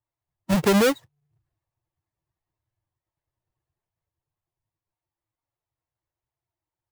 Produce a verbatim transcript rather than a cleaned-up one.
¿Entiendes?